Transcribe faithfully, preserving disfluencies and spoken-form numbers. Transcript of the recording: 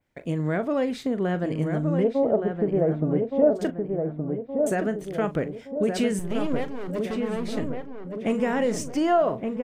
In Revelation eleven, in, in Revelation the middle eleven, of the tribulation, with just the seventh trumpet, which is the middle of the tribulation, and God is still. And